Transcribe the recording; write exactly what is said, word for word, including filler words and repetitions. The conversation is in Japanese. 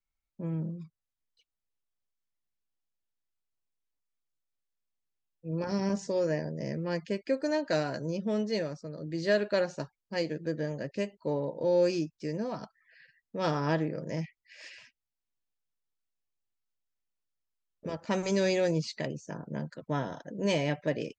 うん。まあ、そうだよね。まあ、結局なんか、日本人はそのビジュアルからさ、入る部分が結構多いっていうのは、まあ、あるよね。まあ、髪の色にしかりさ、なんかまあ、ね、やっぱり